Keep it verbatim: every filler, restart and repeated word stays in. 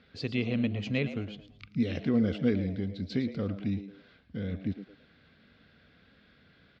Så det her med nationalfølelse? Ja, det var national identitet, der ville blive, øh, blive